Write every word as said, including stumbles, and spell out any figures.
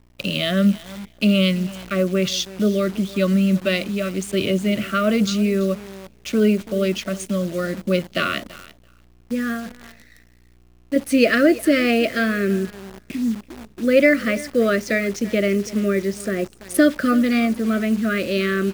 am, and I wish the Lord could heal me, but he obviously isn't. How did you truly fully trust in the Lord with that? Yeah. Let's see, I would say um, later high school, I started to get into more just like self-confidence and loving who I am.